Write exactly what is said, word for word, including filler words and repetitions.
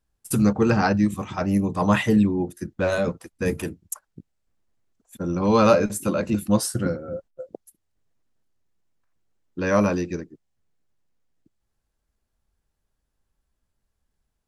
بس بناكلها عادي وفرحانين وطعمها حلو وبتتباع وبتتاكل. فاللي هو لا يا اسطى، الاكل في مصر لا يعلى عليه كده كده.